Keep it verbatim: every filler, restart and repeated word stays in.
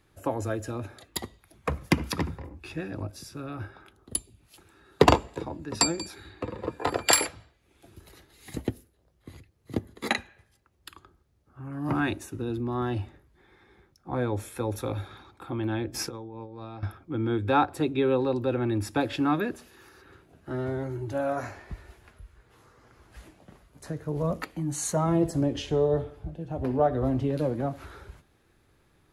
falls out of. Okay, let's uh, pop this out. All right, so there's my oil filter coming out. So we'll uh, remove that, take you a little bit of an inspection of it, and uh, take a look inside to make sure. I did have a rag around here, there we go.